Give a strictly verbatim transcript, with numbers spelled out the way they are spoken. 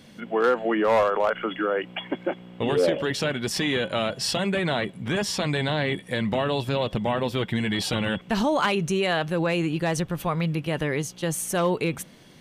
wherever we are, life is great. Well, we're yeah. super excited to see you uh, Sunday night, this Sunday night in Bartlesville at the Bartlesville Community Center. The whole idea of the way that you guys are performing together is just so exciting.